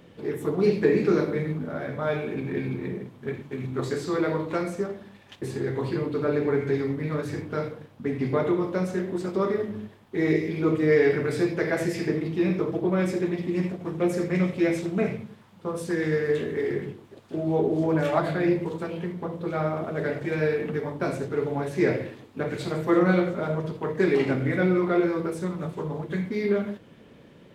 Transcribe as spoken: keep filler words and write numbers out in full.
Eh, fue muy expedito también, además, el, el, el, el proceso de la constancia. Se acogieron un total de cuarenta y dos mil novecientas veinticuatro constancias acusatorias, eh, lo que representa casi siete mil quinientos, un poco más de siete mil quinientas constancias menos que hace un mes. Entonces, eh, hubo, hubo una baja importante en cuanto a la, a la cantidad de, de constancias, pero como decía, las personas fueron a, a nuestros cuarteles y también a los locales de votación de una forma muy tranquila.